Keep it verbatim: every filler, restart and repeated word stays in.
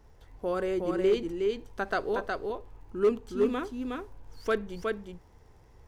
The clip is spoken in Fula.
horeji leydi tataɓo lomtima fodde fodde